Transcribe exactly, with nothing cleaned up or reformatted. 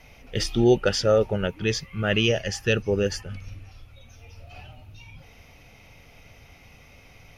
Estuvo casado con la actriz María Ester Podestá.